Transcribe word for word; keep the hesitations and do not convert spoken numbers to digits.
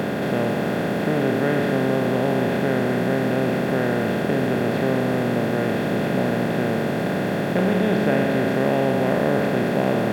through the grace and love of the Holy Spirit, we bring those prayers into the throne room of grace this morning too. And we do thank you for all of our earthly fathers